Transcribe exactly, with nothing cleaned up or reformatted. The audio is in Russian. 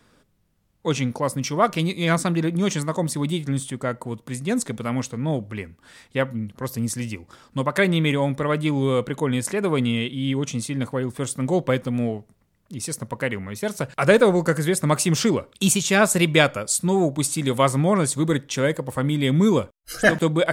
Очень классный чувак. Я, не, я, на самом деле, не очень знаком с его деятельностью как вот президентской, потому что, ну, блин, я просто не следил. Но, по крайней мере, он проводил прикольные исследования и очень сильно хвалил First and Go, поэтому, естественно, покорил мое сердце. А до этого был, как известно, Максим Шило. И сейчас ребята снова упустили возможность выбрать человека по фамилии Мыло, чтобы